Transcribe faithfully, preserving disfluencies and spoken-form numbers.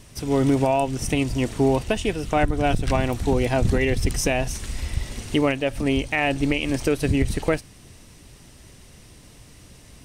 This will remove all of the stains in your pool, especially if it's a fiberglass or vinyl pool. You have greater success. You want to definitely add the maintenance dose of your sequester.